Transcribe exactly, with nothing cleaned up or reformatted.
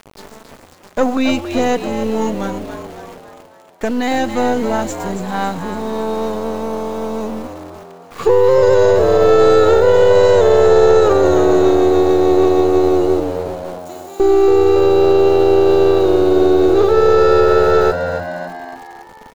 A wicked woman can never last in her home.